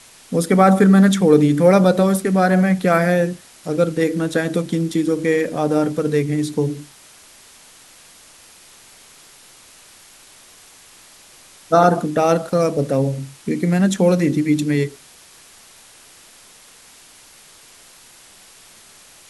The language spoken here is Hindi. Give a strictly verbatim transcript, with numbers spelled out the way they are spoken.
उसके बाद फिर मैंने छोड़ दी। थोड़ा बताओ इसके बारे में क्या है, अगर देखना चाहें तो किन चीज़ों के आधार पर देखें इसको। डार्क डार्क का बताओ, क्योंकि मैंने छोड़ दी थी बीच में ये।